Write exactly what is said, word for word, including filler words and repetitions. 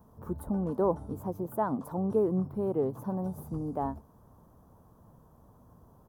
부총리도 사실상 정계 은퇴를 선언했습니다.